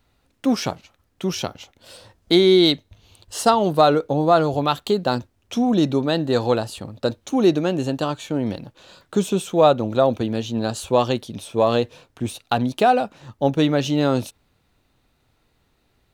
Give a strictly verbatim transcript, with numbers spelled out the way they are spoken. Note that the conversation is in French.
Tout change, tout change. Et ça, on va le, on va le remarquer dans tous les domaines des relations, dans tous les domaines des interactions humaines. Que ce soit, donc là, on peut imaginer la soirée qui est une soirée plus amicale. On peut imaginer un